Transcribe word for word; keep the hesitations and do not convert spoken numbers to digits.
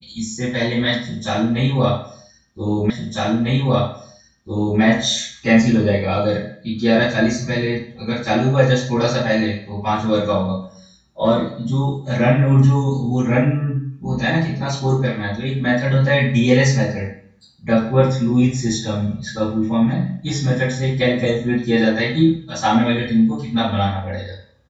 इससे पहले मैच चालू नहीं हुआ तो मैच चालू नहीं हुआ तो मैच कैंसिल हो जाएगा। अगर ग्यारह चालीस से पहले अगर चालू हुआ जस्ट थोड़ा सा पहले तो पाँच ओवर का होगा। और जो रन और जो वो रन होता है ना कितना स्कोर करना है, तो एक मेथड होता है D L S method, Duckworth Lewis system इसका फुल फॉर्म है। इस मेथड से क्या कैलकुलेट किया जाता है कि सामने वाले टीम को कितना बनाना पड़ेगा।